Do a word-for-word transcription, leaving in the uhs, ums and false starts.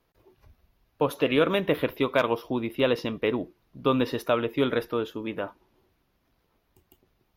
Posteriormente ejerció cargos judiciales en Perú, donde se estableció el resto de su vida.